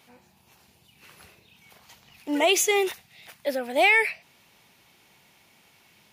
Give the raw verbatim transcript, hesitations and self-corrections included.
Mason is over there.